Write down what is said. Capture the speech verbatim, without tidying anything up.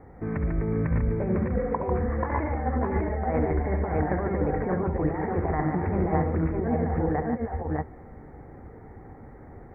El acceso al entorno de elección popular que garantice la atención de la población.